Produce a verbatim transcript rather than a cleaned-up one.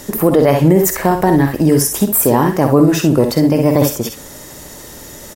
wurde der Himmelskörper nach Iustitia, der römischen Göttin der Gerechtigkeit.